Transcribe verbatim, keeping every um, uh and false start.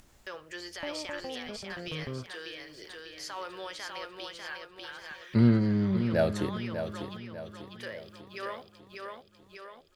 对，我们就是在下面下面就是就是稍微摸一下那个摸一下那个壁。嗯，了解了解了解。对，有容有容有容。